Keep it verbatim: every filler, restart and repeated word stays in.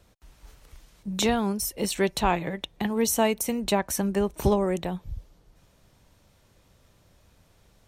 Jones is retired and resides in Jacksonville, Florida.